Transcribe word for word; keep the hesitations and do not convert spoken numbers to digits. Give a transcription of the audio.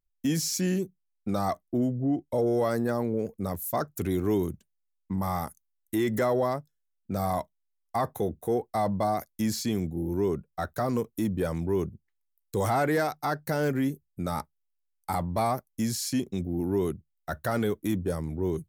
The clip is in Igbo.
isi na ugwu ọwụwa anyanwụ na Factory Road ma ị gawa na akụkụ Aba Isingwu Road, Akano Ibiam Road, tụgharịa aka nri na Aba Isingwu Road, Akano Ibiam Road.